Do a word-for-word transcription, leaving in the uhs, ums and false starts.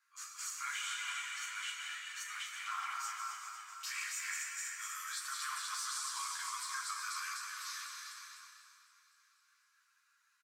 strašný, strašný, strašný náraz. Psychicky. Vy jste měl zase svalky, vlastně, co